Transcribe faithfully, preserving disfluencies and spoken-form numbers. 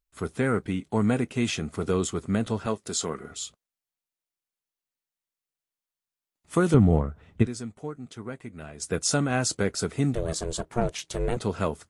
for therapy or medication for those with mental health disorders. Furthermore, it is important to recognize that some aspects of Hinduism's approach to mental health